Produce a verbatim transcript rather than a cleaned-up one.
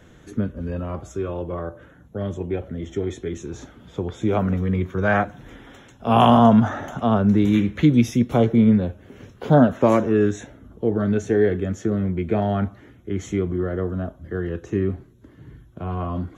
And then obviously all of our runs will be up in these joist spaces. So we'll see how many we need for that. Um, on the P V C piping, the current thought is over in this area, again, ceiling will be gone. A C will be right over in that area too. Um,